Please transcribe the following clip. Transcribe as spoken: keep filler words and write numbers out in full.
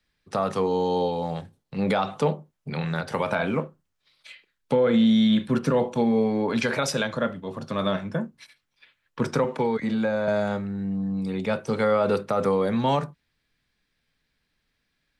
Ho adottato un gatto, un trovatello. Poi purtroppo il Jack Russell è ancora vivo, fortunatamente. Purtroppo il, ehm, il gatto che aveva adottato è morto.